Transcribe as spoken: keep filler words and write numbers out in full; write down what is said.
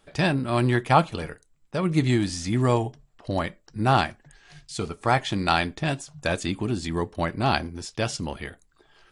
ten on your calculator. That would give you zero point nine. So the fraction nine tenths, that's equal to zero point nine, this decimal here.